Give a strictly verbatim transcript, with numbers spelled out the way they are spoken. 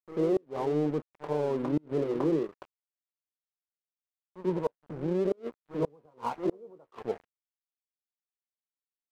영부터 이분의 일. 이거 미는 요거잖아. 여기보다 크고.